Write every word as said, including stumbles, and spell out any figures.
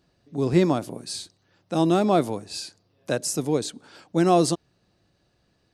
will hear my voice. They'll know my voice. That's the voice. When I was